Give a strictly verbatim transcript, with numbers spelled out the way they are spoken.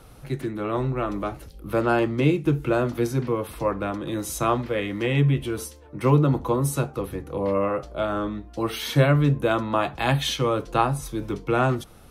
it in the long run, but when I made the plan visible for them in some way, maybe just draw them a concept of it, or um, or share with them my actual thoughts with the plan,